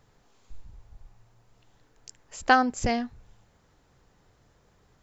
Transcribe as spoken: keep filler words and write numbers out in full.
станция